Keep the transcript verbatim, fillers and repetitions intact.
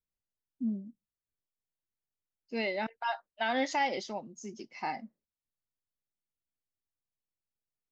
嗯，对，然后狼狼人杀也是我们自己开。